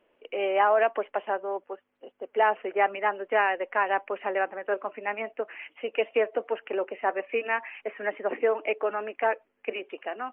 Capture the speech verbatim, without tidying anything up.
Eh, ahora, pues pasado pues este plazo, ya mirando ya de cara pues al levantamiento del confinamiento, sí que es cierto pues que lo que se avecina es una situación económica crítica, ¿no?